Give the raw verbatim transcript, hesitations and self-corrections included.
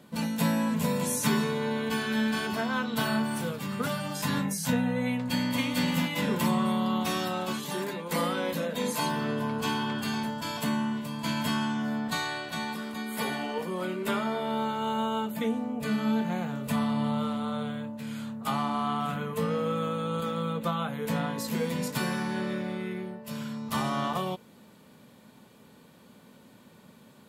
Sid had left the cruise insane. He watched it light and slow. For nothing good have I, I were by thy grace claim.